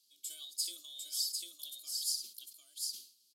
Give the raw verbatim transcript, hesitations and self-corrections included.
Drill two holes, drill two holes, of course, of course.